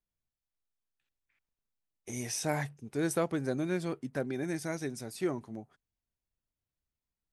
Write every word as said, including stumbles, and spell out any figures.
Exacto. Entonces estaba pensando en eso y también en esa sensación, como